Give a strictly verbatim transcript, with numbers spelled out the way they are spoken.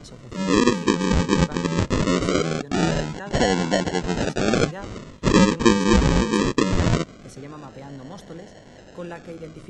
que se llama Mapeando Móstoles, con la que identificamos